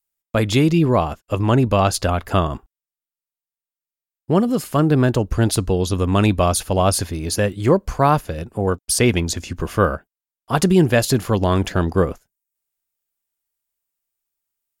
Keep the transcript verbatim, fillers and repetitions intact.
by J D Roth of Money Boss dot com. One of the fundamental principles of the Money Boss philosophy is that your profit, or savings if you prefer, ought to be invested for long-term growth.